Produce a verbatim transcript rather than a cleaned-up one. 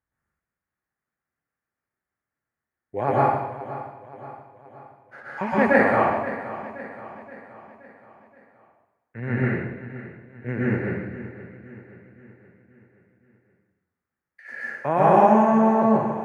わあ。カフェか。うん。うんうんうん。ああ。